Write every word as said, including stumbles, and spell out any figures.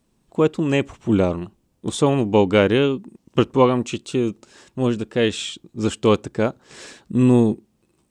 което не е популярно. Особено в България. Предполагам, че ти можеш да кажеш защо е така, но